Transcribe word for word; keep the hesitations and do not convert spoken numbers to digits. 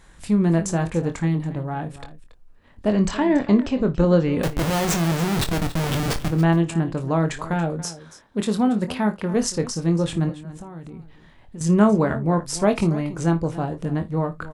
a few minutes after the train had arrived. That entire incapability of devising arrangements for the management of large crowds, which is one of the characteristics of English authority, is nowhere more strikingly exemplified than at York.